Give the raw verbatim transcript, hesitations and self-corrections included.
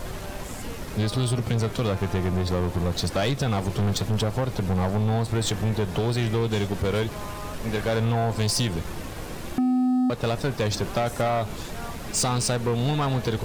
Destul de surprinzător dacă te gândești la lucrul acesta. Aici a avut un meci atunci foarte bun. A avut nouăsprezece puncte, douăzeci și două de recuperări, dintre care nouă ofensive. Poate la fel te aștepta ca Suns să aibă mult mai multe recuperări.